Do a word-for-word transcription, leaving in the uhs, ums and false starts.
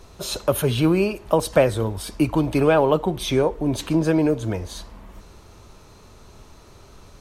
Afegiu-hi els pèsols i continueu la cocció uns quinze minuts més.